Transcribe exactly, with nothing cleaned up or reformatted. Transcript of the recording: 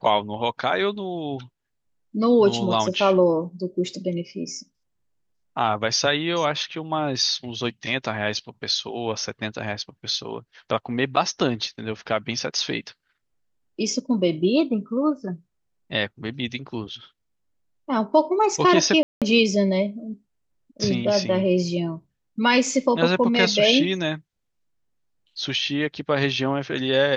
Qual? No Hokkai ou no, No no último que você Lounge? falou, do custo-benefício. Ah, vai sair, eu acho que umas, uns oitenta reais por pessoa, setenta reais por pessoa. Pra comer bastante, entendeu? Ficar bem satisfeito. Isso com bebida inclusa? É, com bebida incluso. É um pouco mais Porque caro você. que o diesel, né? Os Sim, da, da sim. região. Mas se for para Mas é porque é comer sushi, bem, né? Sushi aqui pra região, ele é,